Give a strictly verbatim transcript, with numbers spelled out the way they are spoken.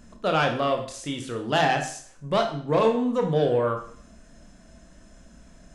Not that I loved Caesar less, but Rome the more.